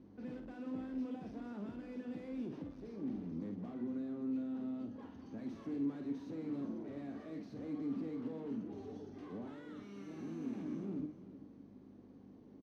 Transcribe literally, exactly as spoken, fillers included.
Tinatanungan mula sa hanay ng A. Sing, may bago na yun na uh, Extreme Magic Sing of X eighteen K Gold.